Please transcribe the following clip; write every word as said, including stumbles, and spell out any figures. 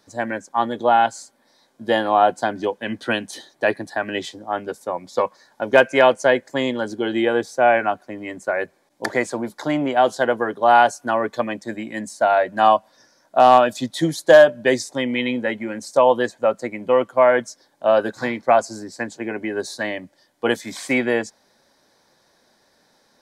contaminants on the glass, then a lot of times you'll imprint that contamination on the film. So I've got the outside clean. Let's go to the other side and I'll clean the inside. Okay, so we've cleaned the outside of our glass. Now we're coming to the inside. Now, uh, if you two-step, basically meaning that you install this without taking door cards, uh, the cleaning process is essentially going to be the same. But if you see this,